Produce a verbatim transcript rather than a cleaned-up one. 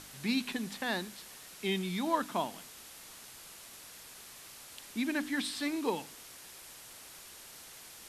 Be content in your calling. Even if you're single,